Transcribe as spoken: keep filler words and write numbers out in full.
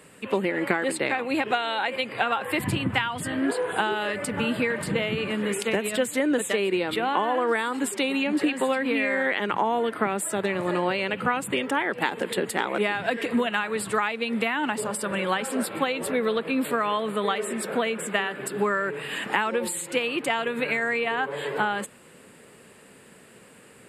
people here in Carbondale? This, we have, uh, I think, about fifteen thousand uh, to be here today in the stadium. That's just in the but stadium. All around the stadium, people are here. here, and all across Southern Illinois and across the entire path of totality. Yeah, when I was driving down, I saw so many license plates. We were looking for all of the license plates that were out of state, out of area. Uh,